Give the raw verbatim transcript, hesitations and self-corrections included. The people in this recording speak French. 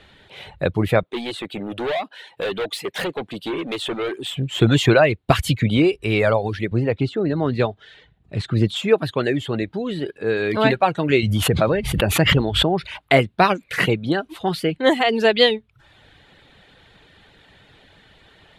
pour lui faire payer ce qu'il nous doit. Euh, donc c'est très compliqué, mais ce, ce, ce monsieur-là est particulier. Et alors je lui ai posé la question évidemment en disant « Est-ce que vous êtes sûr ?» Parce qu'on a eu son épouse euh, qui ouais. ne parle qu'anglais. Il dit « C'est pas vrai, c'est un sacré mensonge. Elle parle très bien français. » Elle nous a bien eu.